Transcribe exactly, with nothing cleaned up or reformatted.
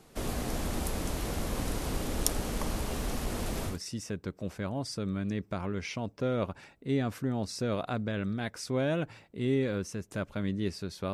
Aussi cette conférence menée par le chanteur et influenceur Abel Maxwell. Et euh, cet après-midi et ce soir,